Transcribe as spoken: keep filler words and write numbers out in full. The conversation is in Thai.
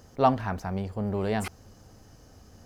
ลองถามสามีคุณดูหรือยัง